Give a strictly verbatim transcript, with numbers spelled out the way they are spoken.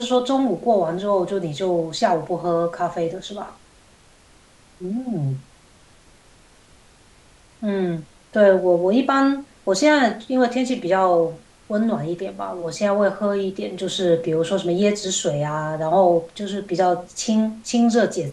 说中午过完之后，就你就下午不喝咖啡的是吧？嗯嗯，对，我我一般我现在因为天气比较温暖一点吧，我现在会喝一点，就是比如说什么椰子水啊，然后就是比较清清热解